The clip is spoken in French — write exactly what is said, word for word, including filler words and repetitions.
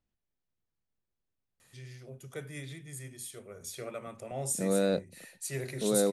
J'ai- En tout cas, des- j'ai des idées sur, euh, sur la maintenance. C'est, Ouais, c'est, s'il y a quelque chose ouais,